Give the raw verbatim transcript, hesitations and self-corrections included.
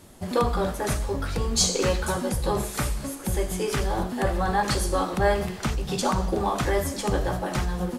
Հետո կարծես փոքրինչ երկարվեստով սկսեցի հրվանալ չզբաղվել, մի քիչ անկում ապրեց, ինչով է դա պայմանավորվում։